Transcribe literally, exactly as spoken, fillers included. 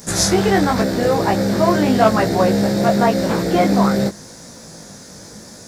Speaking of number two, I totally love my boyfriend, but like the skid marks.